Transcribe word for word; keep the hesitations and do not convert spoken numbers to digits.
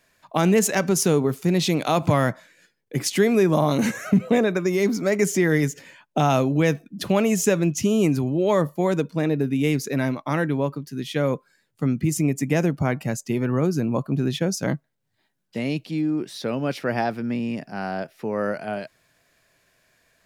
On this episode, we're finishing up our extremely long Planet of the Apes mega series uh, with twenty seventeen's War for the Planet of the Apes. And I'm honored to welcome to the show from Piecing It Together podcast, David Rosen. Welcome to the show, sir. Thank you so much for having me uh, for uh,